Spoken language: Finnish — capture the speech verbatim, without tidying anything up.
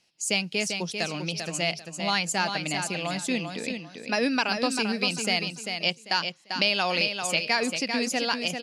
sen keskustelun, mistä se lain säätäminen silloin syntyi. Mä ymmärrän tosi hyvin sen, että meillä oli sekä yksityisellä että